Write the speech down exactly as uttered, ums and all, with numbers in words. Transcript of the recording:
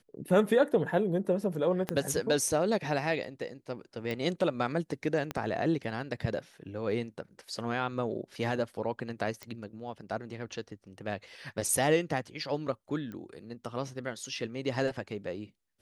فاهم؟ في اكتر من حل ان انت مثلا في الاول ان انت بس تحذفه. بس هقول لك على حاجه. انت انت طب يعني انت لما عملت كده انت على الاقل كان عندك هدف، اللي هو ايه، انت انت في ثانويه عامه وفي هدف وراك ان انت عايز تجيب مجموعه، فانت عارف ان دي حاجه بتشتت انتباهك. بس هل انت هتعيش عمرك كله ان انت خلاص هتبعد عن السوشيال ميديا؟ هدفك هيبقى ايه؟